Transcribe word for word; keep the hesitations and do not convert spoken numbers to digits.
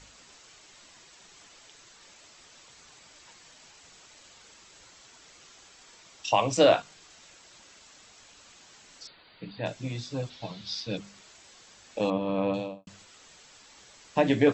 黄色，等一下，绿色、黄色，呃，它有没有